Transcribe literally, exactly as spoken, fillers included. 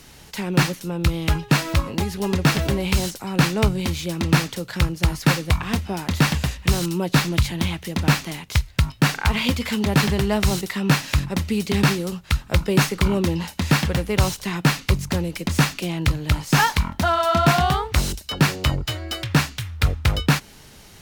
Timing with my man, and these women are putting their hands all over his Yamamoto Kanzai sweater, the iPod, and I'm much, much unhappy about that. I'd hate to come down to their level and become a B W, a basic woman, but if they don't stop, it's gonna get scandalous. Uh-oh!